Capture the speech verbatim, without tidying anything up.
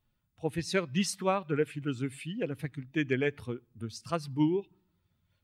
professeur d'histoire de la philosophie à la faculté des lettres de Strasbourg,